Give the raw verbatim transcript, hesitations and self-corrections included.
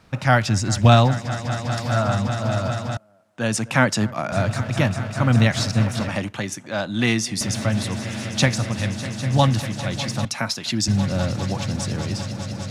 characters as well. Um, uh, there's a character, uh, again, I can't remember the actress's name off the top of my head, who plays uh, Liz, who's his friend, sort of checks up on him. Wonderfully played, she's fantastic. She was in uh, the Watchmen series.